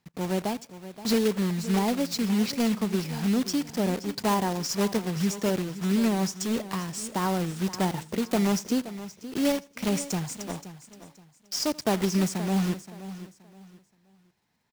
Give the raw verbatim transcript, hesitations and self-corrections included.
povedať, že jedným z najväčších myšlienkových hnutí, ktoré utváralo svetovú históriu v minulosti a stále ju vytvára v prítomnosti, je kresťanstvo. Sotva by sme sa mohli